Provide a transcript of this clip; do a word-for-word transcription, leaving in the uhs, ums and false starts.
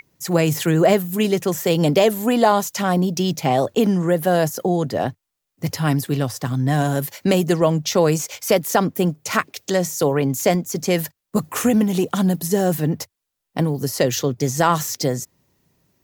its way through every little thing and every last tiny detail in reverse order. The times we lost our nerve, made the wrong choice, said something tactless or insensitive, were criminally unobservant, and all the social disasters